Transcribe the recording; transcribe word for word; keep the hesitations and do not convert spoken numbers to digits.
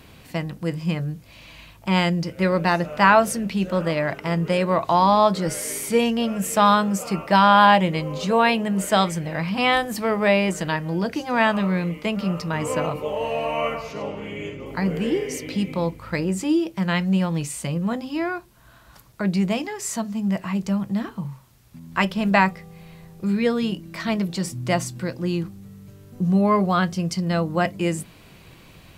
and with him. And there were about a thousand people there, and they were all just singing songs to God and enjoying themselves, and their hands were raised, and I'm looking around the room thinking to myself, are these people crazy and I'm the only sane one here? Or do they know something that I don't know? I came back really kind of just desperately more wanting to know what is